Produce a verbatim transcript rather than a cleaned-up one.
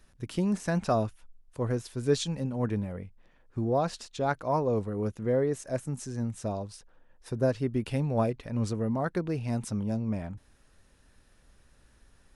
The king sent off for his physician in ordinary, who washed Jack all over with various essences and salves, so that he became white and was a remarkably handsome young man.